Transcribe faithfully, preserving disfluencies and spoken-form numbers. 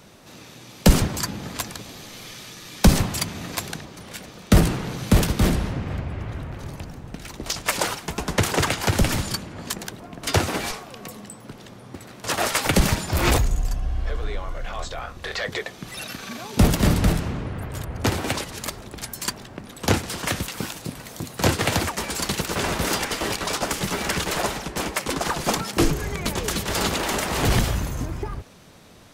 Detected.